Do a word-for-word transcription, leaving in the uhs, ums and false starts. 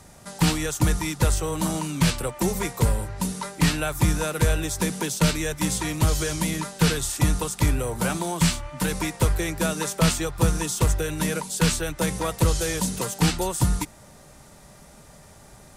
cuyas medidas son un metro cúbico. Y en la vida real este pesaría diecinueve mil trescientos kilogramos. Repito que en cada espacio puedes sostener sesenta y cuatro de estos cubos.